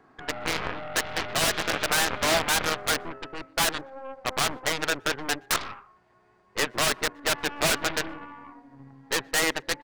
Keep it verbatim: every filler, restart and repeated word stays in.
His Lordship Justice Portman, this day the